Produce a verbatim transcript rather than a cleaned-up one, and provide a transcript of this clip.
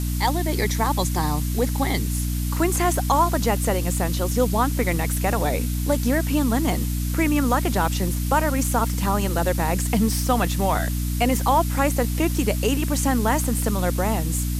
Elevate your travel style with Quince. Quince has all the jet-setting essentials you'll want for your next getaway, like European linen, premium luggage options, buttery soft Italian leather bags, and so much more. And is all priced at fifty to eighty percent less than similar brands.